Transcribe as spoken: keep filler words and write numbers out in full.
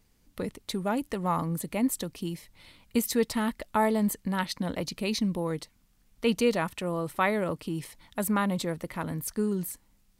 with to right the wrongs against O'Keeffe is to attack Ireland's National Education Board. They did, after all, fire O'Keeffe as manager of the Callan schools.